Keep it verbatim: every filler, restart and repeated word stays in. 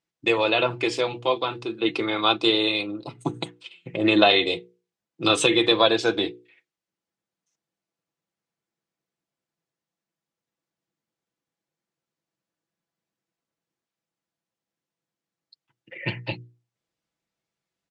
de volar aunque sea un poco antes de que me mate en, en el aire. No sé qué te parece a ti.